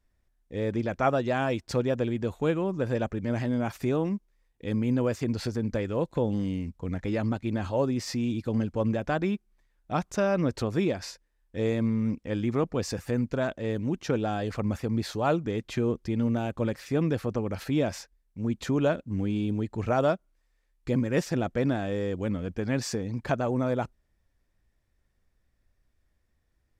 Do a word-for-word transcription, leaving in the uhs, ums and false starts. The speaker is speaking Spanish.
eh, dilatada ya historia del videojuego desde la primera generación en mil novecientos setenta y dos con, con aquellas máquinas Odyssey y con el Pong de Atari hasta nuestros días. Eh, el libro pues se centra eh, mucho en la información visual. De hecho tiene una colección de fotografías muy chula, muy, muy currada, que merece la pena eh, bueno, detenerse en cada una de las